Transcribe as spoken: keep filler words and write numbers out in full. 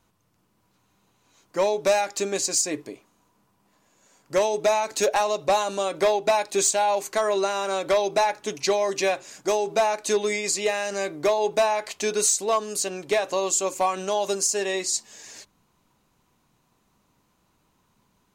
Go back to Mississippi. Go back to Alabama, go back to South Carolina, go back to Georgia, go back to Louisiana, go back to the slums and ghettos of our northern cities.